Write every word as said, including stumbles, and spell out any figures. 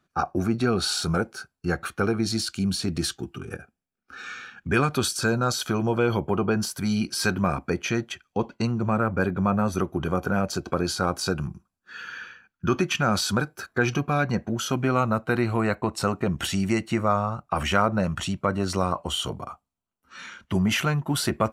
a uviděl smrt, jak v televizi s kýmsi diskutuje. Byla to scéna z filmového podobenství Sedmá pečeť od Ingmara Bergmana z roku devatenáct set padesát sedm. Dotyčná smrt každopádně působila na Terryho jako celkem přívětivá a v žádném případě zlá osoba. Tu myšlenku si